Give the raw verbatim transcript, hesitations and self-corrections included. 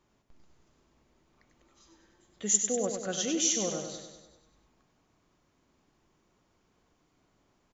ты что скажи еще раз